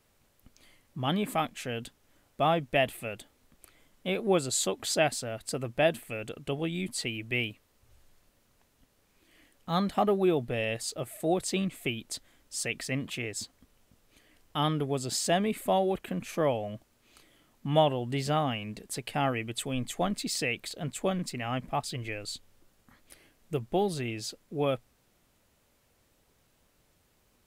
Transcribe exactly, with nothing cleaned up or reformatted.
Manufactured by Bedford, it was a successor to the Bedford W T B and had a wheelbase of fourteen feet six inches and was a semi-forward control model designed to carry between twenty-six and twenty-nine passengers. The buses were